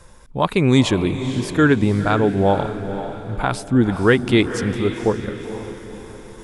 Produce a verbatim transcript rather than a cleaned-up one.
Walking leisurely, we skirted the embattled wall and passed through the great gates into the courtyard.